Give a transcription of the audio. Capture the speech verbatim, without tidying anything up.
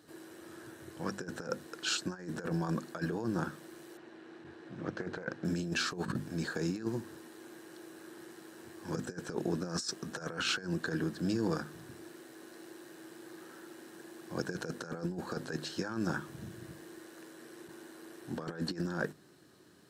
Вот это Шнайдерман Алена. Вот это Меньшов Михаил. Вот это у нас Дорошенко Людмила. Вот это Тарануха Татьяна. Бородина